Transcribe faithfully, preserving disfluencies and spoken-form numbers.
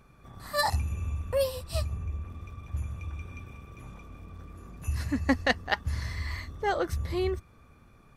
That looks painful.